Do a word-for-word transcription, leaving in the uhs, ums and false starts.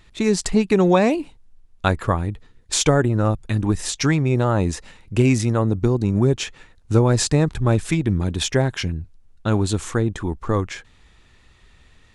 She is taken away?" I cried, starting up and with streaming eyes gazing on the building which, though I stamped my feet in my distraction, I was afraid to approach.